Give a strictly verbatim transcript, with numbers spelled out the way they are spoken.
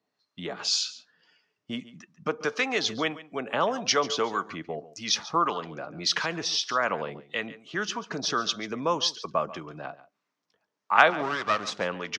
Yes. He, but the thing is, when, when Allen jumps over people, he's hurdling them. He's kind of straddling. And here's what concerns me the most about doing that. I worry about his family